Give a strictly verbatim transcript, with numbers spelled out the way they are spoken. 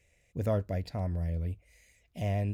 with art by Tom Riley. And